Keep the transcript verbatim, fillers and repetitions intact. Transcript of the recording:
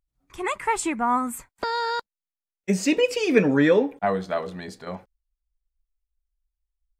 Can I crush your balls? Is C B T even real? I wish that was me still.